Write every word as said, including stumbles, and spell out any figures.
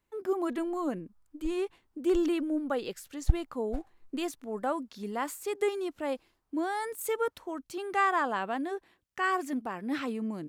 आं गोमोदोंमोन दि दिल्ली मुम्बाइ एक्सप्रेसवेखौ डेशब'र्डआव गिलाससे दैनिफ्राय मोनसेबो थरथिं गारालाबानो कारजों बारनो हायोमोन!